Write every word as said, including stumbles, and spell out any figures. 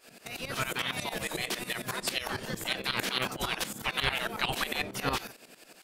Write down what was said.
But I've only made the difference here, and not have one, but now you're going into